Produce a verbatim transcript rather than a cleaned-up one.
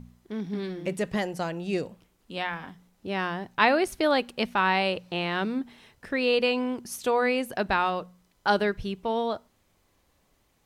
Mm-hmm. It depends on you. Yeah. Yeah. I always feel like if I am creating stories about other people,